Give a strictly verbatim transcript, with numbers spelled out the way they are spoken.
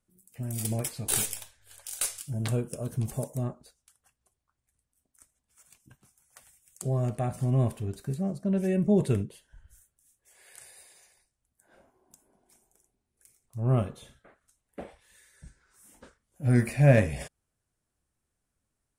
playing with the mic socket, and hope that I can pop that wire back on afterwards, because that's going to be important. All right. Okay.